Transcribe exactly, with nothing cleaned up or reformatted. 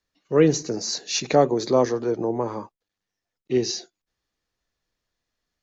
For instance, Chicago is larger than Omaha is.